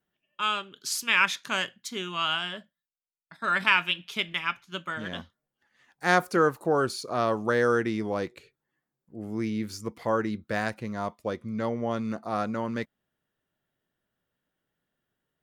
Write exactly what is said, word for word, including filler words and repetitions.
Um, smash cut to uh, her having kidnapped the bird. Yeah. After, of course, uh, Rarity, like, leaves the party backing up. Like, no one, uh, no one makes